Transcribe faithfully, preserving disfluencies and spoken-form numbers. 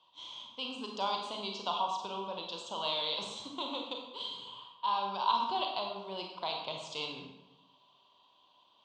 Things that don't send you to the hospital but are just hilarious. um, I've got a really great guest in